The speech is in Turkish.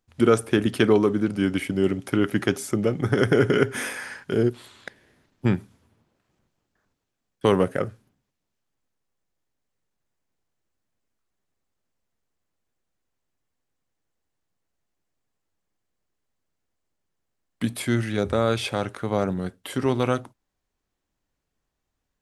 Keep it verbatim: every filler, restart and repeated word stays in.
Biraz tehlikeli olabilir diye düşünüyorum trafik açısından. E, hı, sor bakalım. Bir tür ya da şarkı var mı? Tür olarak